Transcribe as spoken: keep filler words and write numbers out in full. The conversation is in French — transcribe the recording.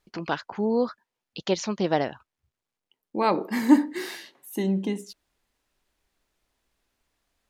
ton parcours et quelles sont tes valeurs? Waouh, c'est une question